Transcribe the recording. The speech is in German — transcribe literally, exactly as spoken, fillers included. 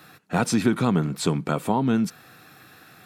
Herzlich willkommen zum Performance